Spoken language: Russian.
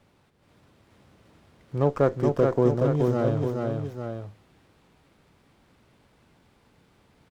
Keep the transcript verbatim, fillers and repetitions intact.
Ну как ты такой, ну не знаю, не знаю.